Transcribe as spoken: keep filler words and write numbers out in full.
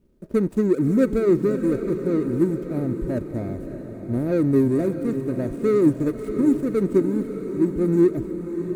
Welcome to Liberal Radio Official Lead On Podcast. Now in the latest of our series of exclusive interviews, we bring you a